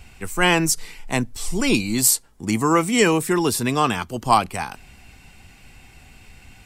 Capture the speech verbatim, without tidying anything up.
your friends, and please leave a review if you're listening on Apple Podcasts.